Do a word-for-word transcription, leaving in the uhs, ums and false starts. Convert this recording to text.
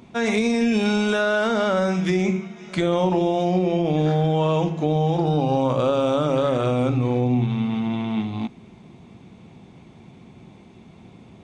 إلا ذكر وقرآن